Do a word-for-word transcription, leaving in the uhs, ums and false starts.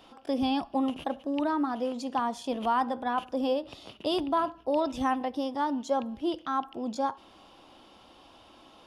हैं उन पर पूरा महादेव जी का आशीर्वाद प्राप्त है। एक बात और ध्यान रखिएगा, जब भी आप पूजा